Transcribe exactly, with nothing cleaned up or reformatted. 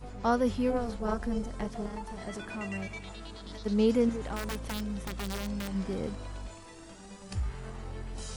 All the heroes welcomed Atalanta as a comrade. The maiden did all the things that the young men did.